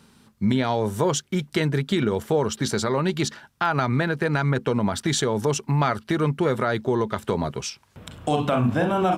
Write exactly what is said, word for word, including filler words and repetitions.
Μια οδός ή κεντρική λεωφόρος της Θεσσαλονίκης αναμένεται να μετονομαστεί σε οδός μαρτύρων του Εβραϊκού Ολοκαυτώματος. Όταν δεν αναγνωρίζουμε